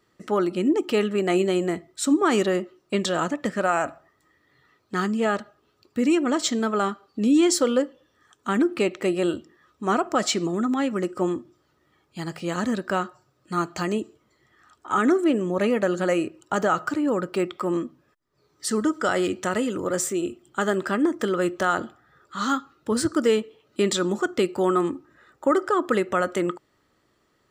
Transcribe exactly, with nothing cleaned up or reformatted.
போல் என்ன கேள்வி நை நைன்னு, சும்மா இரு என்று அதட்டுகிறார். நான் யார்? பெரியவளா சின்னவளா? நீயே சொல்லு. அணு கேட்கையில் மரப்பாச்சி மௌனமாய் விழிக்கும். எனக்கு யார் இருக்கா? நான் தனி. அணுவின் முறையிடல்களை அது அக்கறையோடு கேட்கும். சுடுகாயை தரையில் உரசி அதன் கன்னத்தில் வைத்தால் ஆ பொசுக்குதே என்று முகத்தை கோணும். கொடுக்காப்புளி பழத்தின்